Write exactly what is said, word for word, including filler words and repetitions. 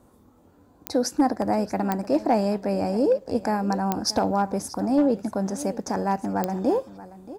చూస్తున్నారు కదా, ఇక్కడ మనకి ఫ్రై అయిపోయాయి. ఇక మనం స్టవ్ ఆపేసుకొని వీటిని కొంచెంసేపు చల్లారనివ్వాలండి.